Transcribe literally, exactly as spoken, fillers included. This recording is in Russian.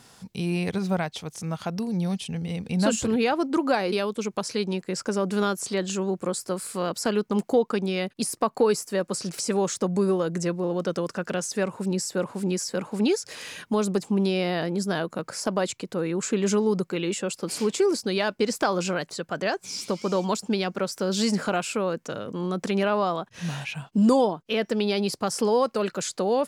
и разворачиваться на ходу не очень умеем. И Слушай, нам... ну я вот другая. Я вот уже последние, как я сказала, двенадцать лет живу просто в абсолютном коконе из спокойствия после всего, что было, где было вот это вот как раз сверху вниз, сверху вниз, сверху вниз. Может быть, мне, не знаю, как собачки, то и ушили желудок или еще что-то случилось, но я перестала жрать все подряд стопудово. Может, меня просто жизнь хорошо это натренировала. Маша. Но это меня не спасло только что.